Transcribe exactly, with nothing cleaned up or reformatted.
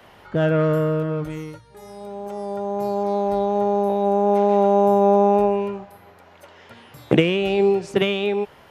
करोमि। ह्रीं श्रीं